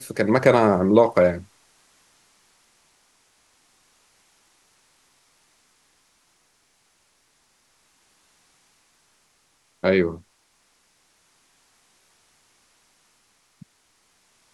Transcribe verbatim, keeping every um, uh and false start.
فكان مكنة عملاقة يعني. ايوه.